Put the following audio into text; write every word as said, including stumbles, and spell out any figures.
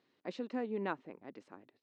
I shall tell you nothing, I decided.